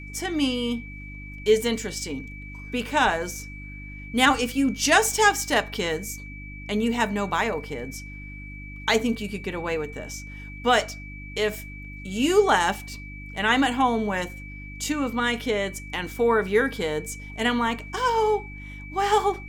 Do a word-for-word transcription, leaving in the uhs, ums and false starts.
to me is interesting because now if you just have stepkids and you have no bio kids, I think you could get away with this. But if you left and I'm at home with two of my kids and four of your kids, and I'm like, oh, well,